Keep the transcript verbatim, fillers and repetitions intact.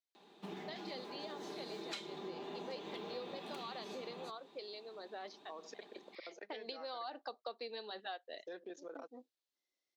इतना जल्दी हम चले जाते थे कि भाई ठंडियों में तो और अंधेरे में और खेलने में मजा आ जाता है। ठंडी में और कप-कपी में मज़ा आता है। सिर्फ इस वजह से